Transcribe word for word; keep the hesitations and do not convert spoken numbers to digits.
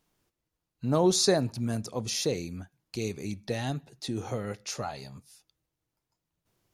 No sentiment of shame gave a damp to her triumph.